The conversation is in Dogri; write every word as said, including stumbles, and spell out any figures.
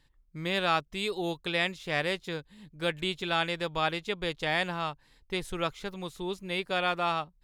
में राती ओकलैंड शैह्‌रै च गड्डी चलाने दे बारे च बेचैन हा ते सुरक्खत मसूस नेईं करा दा हा।